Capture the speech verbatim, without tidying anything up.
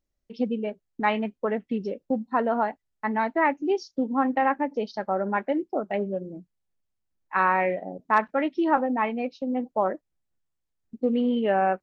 রেখে দিলে ম্যারিনেট করে ফ্রিজে খুব ভালো হয়। আর নয়তো অ্যাটলিস্ট দু ঘন্টা রাখার চেষ্টা করো, মাটন তো তাই জন্য। আর তারপরে কি হবে, ম্যারিনেশনের পর তুমি